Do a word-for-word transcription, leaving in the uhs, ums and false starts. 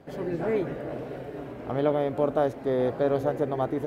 Sobre el rey. A mí lo que me importa es que Pedro Sánchez no matice